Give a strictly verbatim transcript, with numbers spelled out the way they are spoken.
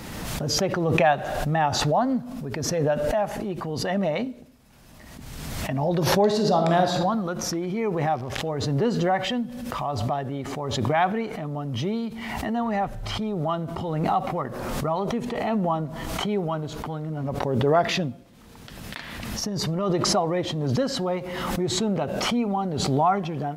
Let's take a look at mass one. We can say that F equals ma. And all the forces on mass one, let's see here, we have a force in this direction caused by the force of gravity, m one g, and then we have T one pulling upward. Relative to m one, T one is pulling in an upward direction. Since we know the acceleration is this way, we assume that T one is larger than